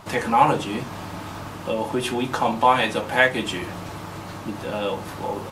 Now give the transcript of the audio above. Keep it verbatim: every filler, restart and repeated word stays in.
technology, uh, which we combine the package with, uh,